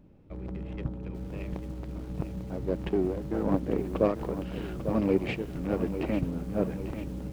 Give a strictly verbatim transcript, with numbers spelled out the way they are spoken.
I've got two. I've got one at eight o'clock with one lady ship, another at ten, another at ten.